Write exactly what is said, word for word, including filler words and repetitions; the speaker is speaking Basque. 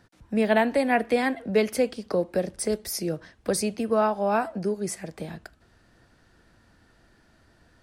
Migranteen artean beltzekiko pertzepzio positiboagoa du gizarteak.